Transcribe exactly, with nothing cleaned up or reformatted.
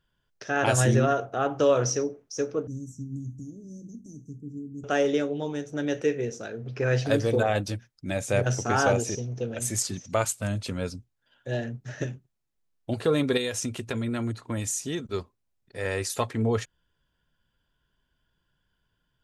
Cara, mas eu Assim, a- adoro. Se eu, se eu pudesse matar, eu ia matar. Tipo, eu ia botar ele em algum momento na minha T V, sabe? Porque eu acho é muito fofo. verdade. Nessa época o pessoal Engraçado, assi- assim, também. assiste bastante mesmo. É. Um que eu lembrei, assim, que também não é muito conhecido, é Stop Motion.